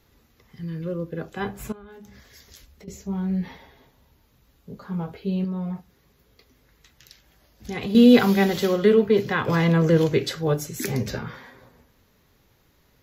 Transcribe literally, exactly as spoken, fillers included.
and a little bit up that side. This one will come up here more. Now here I'm going to do a little bit that way and a little bit towards the centre.